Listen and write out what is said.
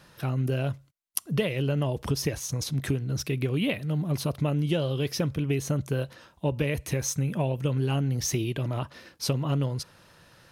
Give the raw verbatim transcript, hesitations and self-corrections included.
delen av processen som kunden ska gå igenom. Alltså att man gör exempelvis inte A B-testning av de landningssidorna som annons